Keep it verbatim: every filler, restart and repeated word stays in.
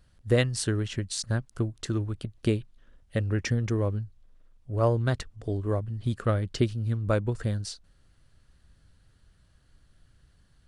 Then Sir Richard snapped to the wicket gate and returned to Robin. "Well met, bold Robin," he cried, taking him by both hands.